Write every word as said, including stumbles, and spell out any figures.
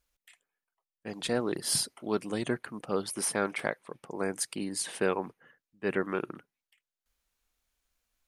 Vangelis would later compose the soundtrack for Polanski's film "Bitter Moon".